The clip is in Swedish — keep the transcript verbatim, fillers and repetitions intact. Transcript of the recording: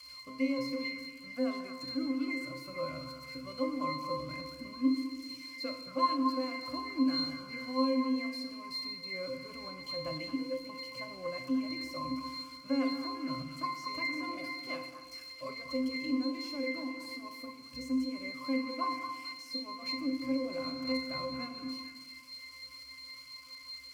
Och det ska bli väldigt roligt att få höra vad de har att komma med. Mm. Så varmt välkomna! Vi har med oss idag i studio Veronica Dahlin och Carola Eriksson. Välkomna! Tack så, Tack så mycket! Och jag tänker innan vi kör igång så får vi presentera er själva. Så varsågod Carola, berätta. Vem...